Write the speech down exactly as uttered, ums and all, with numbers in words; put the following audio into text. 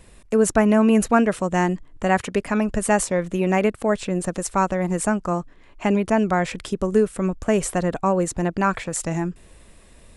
It was by no means wonderful, then, that after becoming possessor of the united fortunes of his father and his uncle, Henry Dunbar should keep aloof from a place that had always been obnoxious to him.